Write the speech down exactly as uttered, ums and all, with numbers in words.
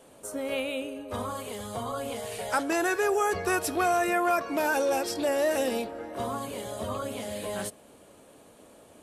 Say, oh yeah, oh yeah. I mean, if it worth it, well, you rock my last name. Oh yeah, oh yeah, yeah.